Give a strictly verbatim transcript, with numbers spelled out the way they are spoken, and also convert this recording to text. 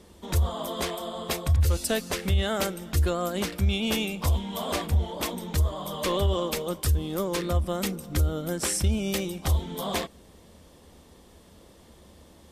Protect me and guide me, Allahu Allah. Oh, to your love and mercy, Allah.